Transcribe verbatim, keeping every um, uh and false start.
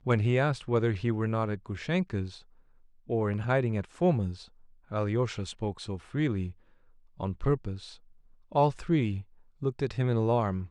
When he asked whether he were not at Grushenka's or in hiding at Foma's, Alyosha spoke so freely, on purpose. All three looked at him in alarm.